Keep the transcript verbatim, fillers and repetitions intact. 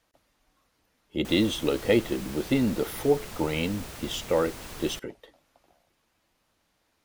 It is located within the Fort Greene Historic District.